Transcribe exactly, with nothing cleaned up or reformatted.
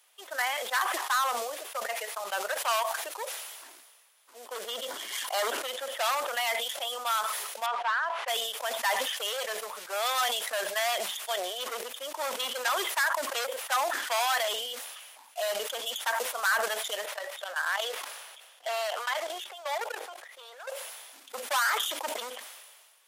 Né? Já se fala muito sobre a questão do agrotóxico, inclusive é, o Espírito Santo, né, a gente tem uma, uma vasta e quantidade de feiras orgânicas, né, disponíveis, e que inclusive não está com preço tão fora aí, é, do que a gente está acostumado das feiras tradicionais. É, mas a gente tem outras toxinas, o plástico